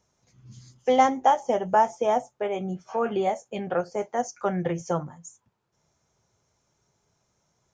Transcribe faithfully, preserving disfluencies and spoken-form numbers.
Plantas herbáceas perennifolias en rosetas con rizomas.